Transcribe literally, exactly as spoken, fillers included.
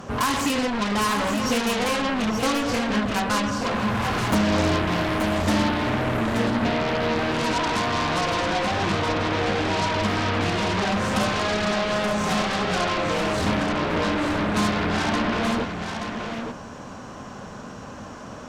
Ha sido inmolado, celebremos entonces nuestra Pascua.